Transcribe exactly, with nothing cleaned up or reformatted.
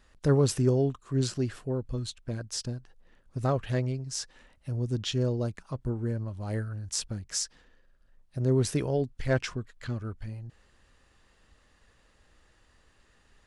There was the old grisly four-post bedstead, without hangings, and with a jail-like upper rim of iron and spikes. And there was the old patchwork counterpane.